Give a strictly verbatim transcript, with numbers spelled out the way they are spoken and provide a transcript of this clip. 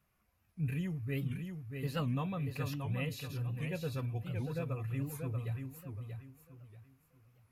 Riu Vell és el nom amb què es coneix l'antiga desembocadura del riu Fluvià.